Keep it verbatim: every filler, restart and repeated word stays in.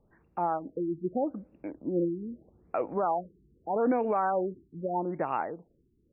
Um, it was because, you know, uh, well, I don't know why Johnny died.